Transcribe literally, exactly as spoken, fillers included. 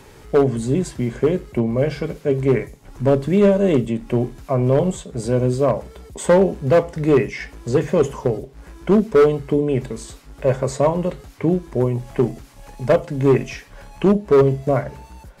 Of this we had to measure again, but we are ready to announce the result. So depth gauge, the first hole, two point two meters, echo sounder two point two, depth gauge two point nine,